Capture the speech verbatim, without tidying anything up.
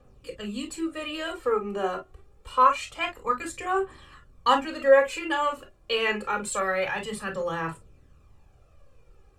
a YouTube video from the Posh Tech Orchestra under the direction of, and I'm sorry, I just had to laugh.